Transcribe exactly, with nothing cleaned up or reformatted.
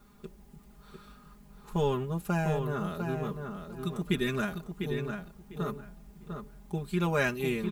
โหมันก็แฟนอ่ะคือแบบคือกูผิดเองแหละกูผิดเองแหละแบบกูขี้ระแวงเอง